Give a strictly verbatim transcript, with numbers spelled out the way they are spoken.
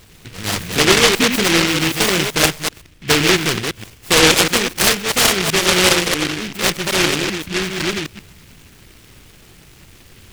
But we're not teaching them when we saying stuff, they listen. So I think this time is going on and it's entertaining. It's really, really